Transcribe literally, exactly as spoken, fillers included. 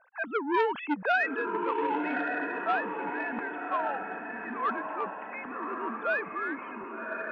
She died at the police about Commander's call in order to obtain a little diversion.